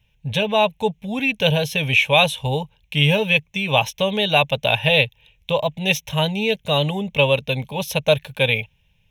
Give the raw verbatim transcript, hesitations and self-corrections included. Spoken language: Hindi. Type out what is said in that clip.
जब आपको पूरी तरह से विश्वास हो कि यह व्यक्ति वास्तव में लापता है, तो अपने स्थानीय कानून प्रवर्तन को सतर्क करें।